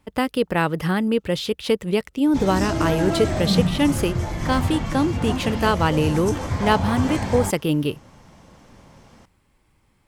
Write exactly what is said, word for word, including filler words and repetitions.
सहायता के प्रावधान में प्रशिक्षित व्यक्तियों द्वारा आयोजित प्रशिक्षण से काफी कम तीक्ष्णता वाले लोग लाभान्वित हो सकेंगे।